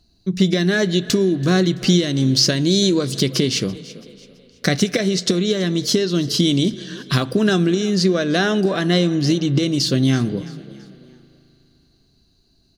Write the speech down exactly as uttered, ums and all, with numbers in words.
mpiganaji tu bali pia ni msanii wa vichekesho. Katika historia ya michezo nchini, hakuna mlinzi wa lango anayemzidi Dennis Onyango.